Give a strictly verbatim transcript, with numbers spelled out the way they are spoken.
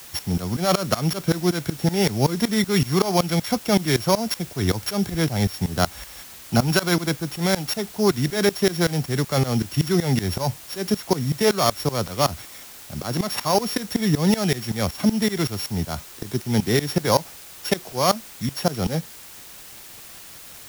있습니다. 우리나라 남자 배구 대표팀이 월드리그 유럽 원정 첫 경기에서 체코에 역전패를 당했습니다. 남자 배구 대표팀은 체코 리베레츠에서 열린 대륙간 라운드 D조 경기에서 세트스코어 이 대 일로 앞서가다가 마지막 사, 오 세트를 연이어 내주며 삼 대 이로 졌습니다. 대표팀은 내일 새벽 체코와 이 차전을